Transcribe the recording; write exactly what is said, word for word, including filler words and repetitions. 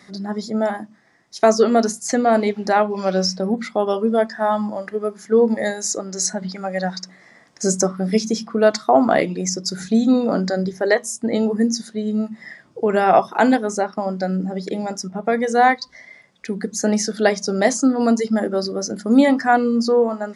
Dann habe ich immer, ich war so immer das Zimmer neben da, wo immer das, der Hubschrauber rüberkam und rüber geflogen ist. Und das habe ich immer gedacht, das ist doch ein richtig cooler Traum eigentlich, so zu fliegen und dann die Verletzten irgendwo hinzufliegen oder auch andere Sachen. Und dann habe ich irgendwann zum Papa gesagt, du, gibt's da nicht so vielleicht so Messen, wo man sich mal über sowas informieren kann und so. Und dann